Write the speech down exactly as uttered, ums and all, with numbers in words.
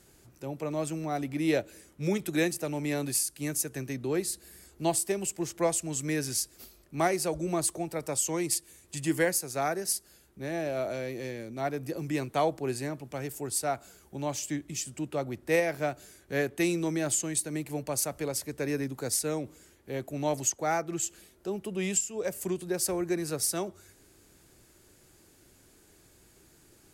Então, para nós é uma alegria muito grande estar nomeando esses quinhentos e setenta e dois. Nós temos para os próximos meses mais algumas contratações de diversas áreas, né? Na área ambiental, por exemplo, para reforçar o nosso Instituto Água e Terra. É, tem nomeações também que vão passar pela Secretaria da Educação, é, com novos quadros. Então, tudo isso é fruto dessa organização